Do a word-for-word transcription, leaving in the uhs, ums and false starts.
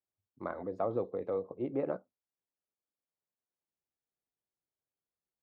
Mảng về giáo dục thì tôi cũng ít biết lắm.